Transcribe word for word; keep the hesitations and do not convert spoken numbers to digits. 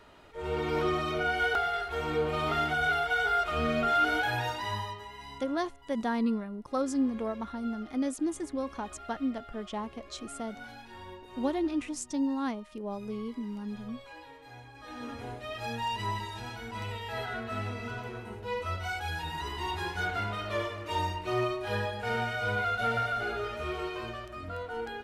They left the dining room, closing the door behind them, and as Missus Wilcox buttoned up her jacket, she said, "What an interesting life you all lead in London."